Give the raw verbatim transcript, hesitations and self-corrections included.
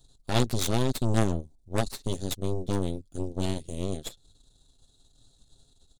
I desire to know what he has been doing and where he is.